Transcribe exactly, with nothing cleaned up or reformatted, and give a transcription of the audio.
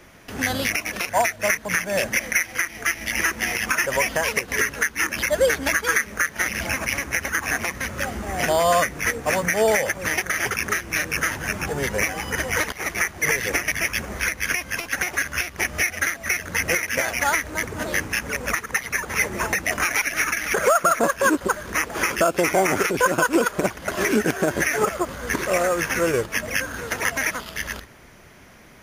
Ja, tack på det. Det var kärlek. Det var ingenting. Ja, jag var må. Det blir det. Det blir det. Jag tänkte komma. Ja, jag vill spela.